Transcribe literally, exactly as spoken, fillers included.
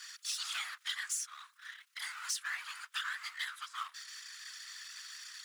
He had a pencil and was writing upon an envelope.